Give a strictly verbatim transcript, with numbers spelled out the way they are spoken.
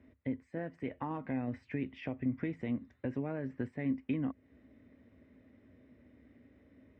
It serves the Argyle Street shopping precinct as well as the Saint Enoch.